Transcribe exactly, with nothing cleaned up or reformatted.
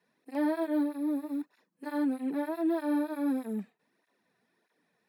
na na na na na na.